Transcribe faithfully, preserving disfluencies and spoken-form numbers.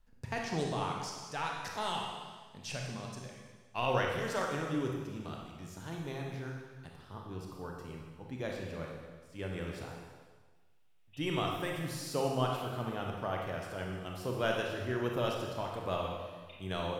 petrol box dot com and check them out today. All right, here's our interview with Dima, the design manager at the Hot Wheels Core team. Hope you guys enjoy it. See you on the other side. Dima, thank you so much for coming on the podcast. I'm I'm so glad that you're here with us to talk about, you know,